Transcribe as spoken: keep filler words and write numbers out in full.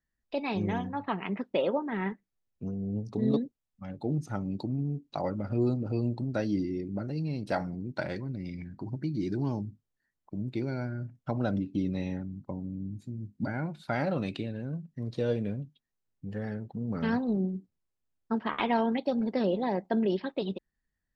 Cái này nó Ừ. nó phản ánh thực tế quá mà. Ừ, cũng đúng, Ừ. mà cũng phần cũng tội bà Hương bà Hương cũng tại vì bà lấy nghe chồng cũng tệ quá nè, cũng không biết gì đúng không, cũng kiểu à, không làm việc gì nè, còn báo phá đồ này kia nữa, ăn chơi nữa. Thành ra cũng mệt. Không, không phải đâu, nói chung thì tôi nghĩ là tâm lý phát triển như thế.